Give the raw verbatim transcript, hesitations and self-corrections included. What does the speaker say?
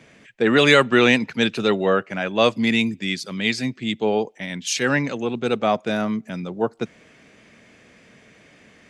They really are brilliant and committed to their work, and I love meeting these amazing people and sharing a little bit about them and the work that